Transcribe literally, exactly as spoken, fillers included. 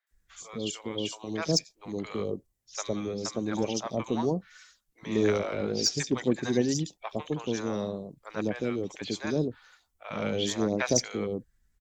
euh, sur, sur, sur mon casque, donc, donc euh, ça, me, ça, ça me dérange un peu moins. Mais euh, ça, c'est pour écouter la musique. Par contre, quand j'ai un, un appel professionnel, euh, j'ai un casque